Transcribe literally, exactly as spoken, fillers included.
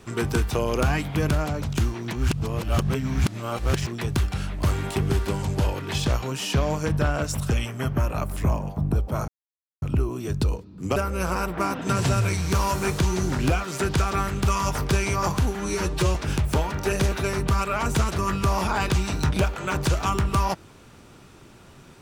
بده تا رگ به رگ جوش بالا به یوش نبشوید آن که به دنبال شه و شاهد است خیمه بر افراخته پهلوی تو بدن هر بد نظر یا بگو لرز در انداخته یا هوی تو فاتح غیبر اسدالله علی لعنت الله